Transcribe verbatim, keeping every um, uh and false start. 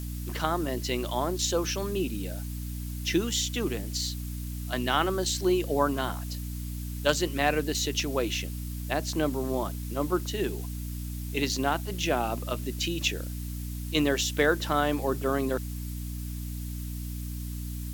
commenting on social media to students, anonymously or not. Doesn't matter the situation. That's number one. Number two, it is not the job of the teacher in their spare time or during their